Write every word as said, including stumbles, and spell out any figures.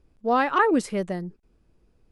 Why, I was here then.